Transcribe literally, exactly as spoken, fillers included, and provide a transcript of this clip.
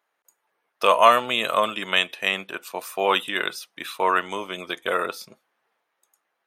The army only maintained it for four years before removing the garrison.